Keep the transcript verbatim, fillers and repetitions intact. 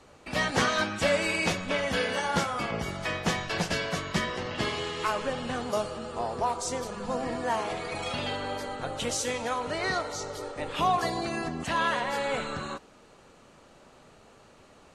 In the moonlight, kissing your lips and holding you tight.